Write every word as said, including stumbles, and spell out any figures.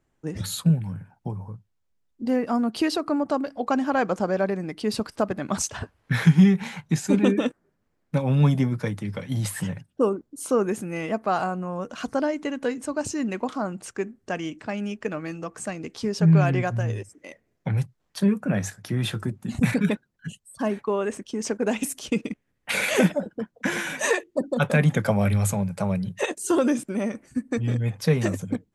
え、です。そうなんや。はいはで、あの、給食も食べ、お金払えば食べられるんで、給食食べてました。い。え、それ、な思い出深いというか、いいっすね。そう、そうですね。やっぱ、あの、働いてると忙しいんで、ご飯作ったり、買いに行くのめんどくさいんで、給うんうん食はありがたいですね。うん。めっちゃ良くないですか、給食って。最高です。給食大好き。当たりとかもありますもんね、たまに。そうですね。えーめっちゃいいな、それ。